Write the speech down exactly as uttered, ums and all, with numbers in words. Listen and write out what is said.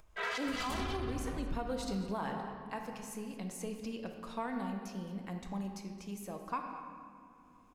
In the article recently published in Blood, Efficacy and Safety of C A R nineteen and twenty-two T-cell cocktail